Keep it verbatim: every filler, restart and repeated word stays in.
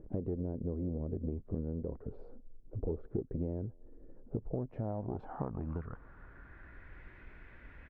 I did not know he wanted me for an adulteress. The postscript began, "The poor child was hardly literate."